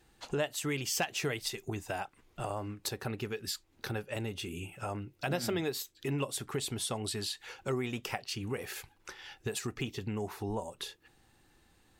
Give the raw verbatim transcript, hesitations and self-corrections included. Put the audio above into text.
let's really saturate it with that um, to kind of give it this kind of energy. Um, and that's mm. something that's in lots of Christmas songs is a really catchy riff that's repeated an awful lot.